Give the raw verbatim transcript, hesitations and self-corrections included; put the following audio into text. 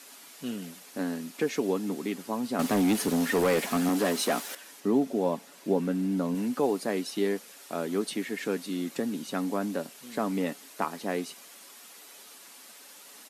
嗯嗯，这是我努力的方向。但与此同时，我也常常在想，如果我们能够在一些呃，尤其是设计真理相关的上面打下一些